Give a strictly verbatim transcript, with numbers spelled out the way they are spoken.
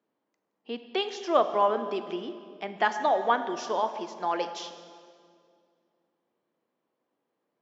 He thinks through a problem deeply and does not want to show off his knowledge.